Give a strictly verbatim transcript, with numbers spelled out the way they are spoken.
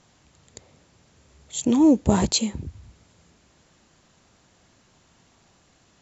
сноу пати